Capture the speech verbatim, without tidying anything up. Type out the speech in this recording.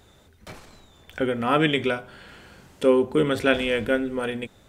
अगर ना भी निकला तो कोई मसला नहीं है, गन हमारी